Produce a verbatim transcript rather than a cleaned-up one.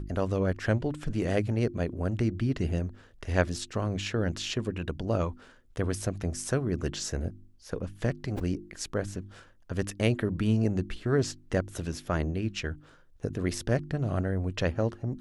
and although I trembled for the agony it might one day be to him to have his strong assurance shivered at a blow, there was something so religious in it, so affectingly expressive of its anchor being in the purest depths of his fine nature, that the respect and honor in which I held him